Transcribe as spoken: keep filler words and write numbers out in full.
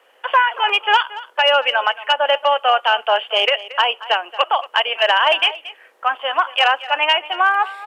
皆さんこんにちは。火曜日の街角レポートを担当している愛ちゃんこと有村愛です。今週もよろしくお願いします。